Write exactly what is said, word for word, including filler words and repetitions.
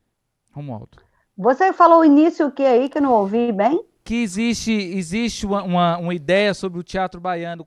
Romualdo. Você falou o início o que aí que eu não ouvi bem? Que existe, existe uma, uma, uma ideia sobre o teatro baiano